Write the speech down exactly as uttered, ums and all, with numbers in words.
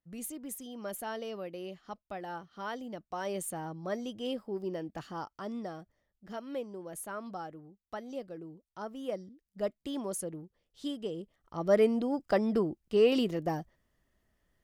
ಬಿಸಿ ಬಿಸಿ ಮಸಾಲೆ ವಡೆ, ಹಪ್ಪಳ, ಹಾಲಿನ ಪಾಯಸ, ಮಲ್ಲಿಗೇ ಹೂವಿನಂತಹ ಅನ್ನ, ಘಮ್ಮೆನ್ನುವ ಸಾಂಬಾರು, ಪಲ್ಯಗಳು, ಅವಿಯಲ್, ಗಟ್ಟಿ ಮೊಸರು ಹೀಗೆ ಅವರೆಂದೂ ಕಂಡು ಕೇಳಿರದ